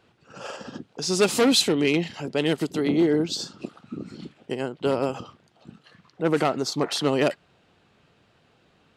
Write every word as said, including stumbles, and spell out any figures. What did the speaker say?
This is a first for me. I've been here for three years, and uh, never gotten this much snow yet.